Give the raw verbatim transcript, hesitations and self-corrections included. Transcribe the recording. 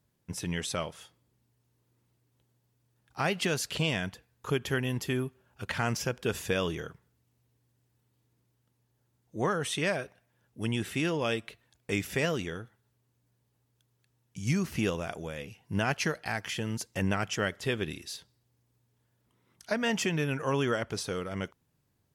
in yourself. I just can't could turn into a concept of failure. Worse yet, when you feel like a failure, you feel that way, not your actions and not your activities. I mentioned in an earlier episode, I'm a